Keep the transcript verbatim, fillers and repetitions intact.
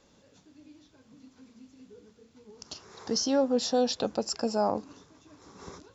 спасибо большое что подсказал